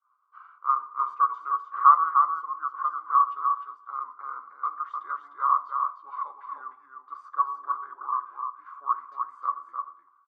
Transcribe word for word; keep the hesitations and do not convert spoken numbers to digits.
Um, you'll start to notice patterns in some of your cousin notches, um, and understanding that will help you discover where they were before eighteen seventy.